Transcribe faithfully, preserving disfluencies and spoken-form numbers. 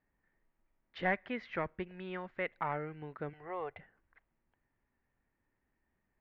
Jack is dropping me off at Arumugam Road.